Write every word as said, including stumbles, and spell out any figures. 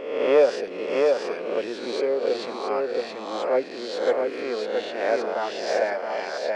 Yeah, yeah, but his reserve, his reserve, his right, his right feeling, had about his